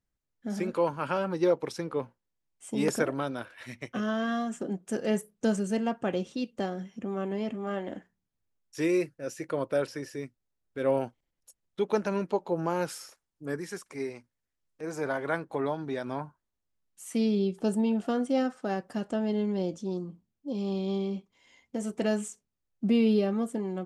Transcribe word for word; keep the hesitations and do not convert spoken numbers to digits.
Ajá. Cinco, ajá, me lleva por cinco. Y es ¿Cinco? hermana. Ah, son- ento- entonces es la parejita, hermano y hermana. Sí, así como tal, sí, sí. Pero tú cuéntame un poco más. Me dices que eres de la Gran Colombia, ¿no? Sí, pues mi infancia fue acá también en Medellín. Eh, nosotras vivíamos en un